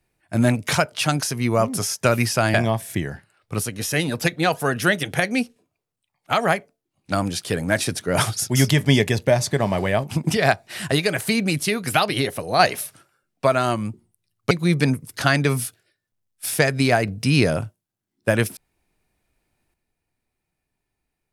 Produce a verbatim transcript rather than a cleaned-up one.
and then cut chunks of you out mm. to study science. Hang off fear. But it's like, you're saying you'll take me out for a drink and peg me? All right. No, I'm just kidding. That shit's gross. Will you give me a gift basket on my way out? Yeah. Are you going to feed me too? Because I'll be here for life. But um, I think we've been kind of fed the idea that if